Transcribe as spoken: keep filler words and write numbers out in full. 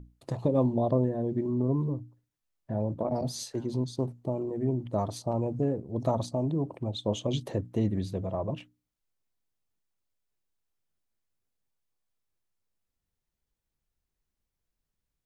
Muhtemelen vardı yani bilmiyorum da. Yani bayağı sekizinci sınıftan ne bileyim dershanede o dershanede yoktu mesela. O sadece T E D'deydi bizle beraber.